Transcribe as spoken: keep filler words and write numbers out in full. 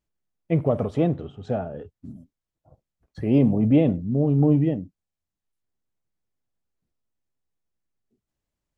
En cuatrocientos, o sea, eh, sí, muy bien, muy, muy bien.